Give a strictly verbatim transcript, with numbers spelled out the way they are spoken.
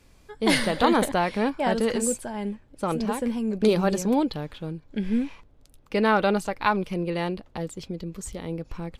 Ja, ich glaube Donnerstag, ne? Ja, heute das kann ist gut sein. Sonntag. Ist ein bisschen hängen geblieben. Nee, heute hier. Ist Montag schon. Mhm. Genau, Donnerstagabend kennengelernt, als ich mit dem Bus hier eingeparkt